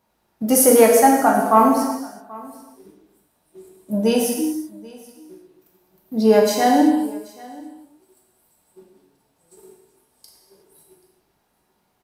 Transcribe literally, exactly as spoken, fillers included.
This reaction confirms this reaction